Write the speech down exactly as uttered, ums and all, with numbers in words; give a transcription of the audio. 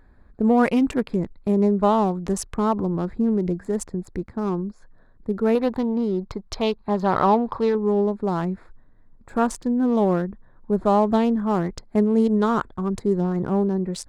The more intricate and involved this problem of human existence becomes, the greater the need to take as our own clear rule of life, "Trust in the Lord with all thine heart, and lean not unto thine own understanding."